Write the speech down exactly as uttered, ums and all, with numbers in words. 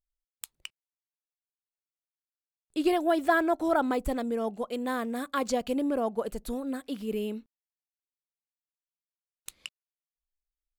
igiri gwa ithano kuhura maita na mirongo inana, anja yake ni mirongo itatu na igiri.